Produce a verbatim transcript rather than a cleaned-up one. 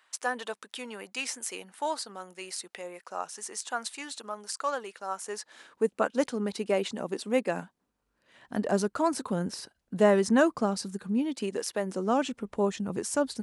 Standard of pecuniary decency in force among these superior classes is transfused among the scholarly classes with but little mitigation of its rigour, and as a consequence there is no class of the community that spends a larger proportion of its substance